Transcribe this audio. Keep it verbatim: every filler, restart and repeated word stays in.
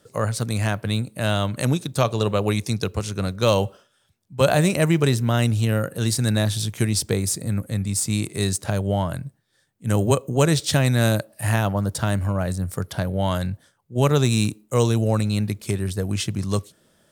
or something happening. Um, and we could talk a little about where you think the approach is going to go. But I think everybody's mind here, at least in the national security space in, in D C, is Taiwan. You know, what what does China have on the time horizon for Taiwan? What are the early warning indicators that we should be looking?